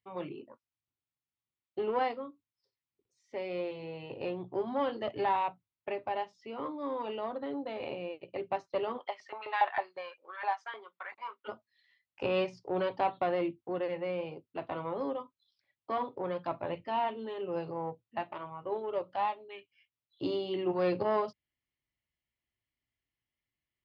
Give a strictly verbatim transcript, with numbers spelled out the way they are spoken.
molida. Luego, se, en un molde, la preparación o el orden del pastelón es similar al de una lasaña, por ejemplo, que es una capa del puré de plátano maduro con una capa de carne, luego plátano maduro, carne y luego